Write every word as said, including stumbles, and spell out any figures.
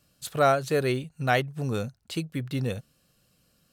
फ्रा जेरै नाइट बुङो थिक बिब्दिनो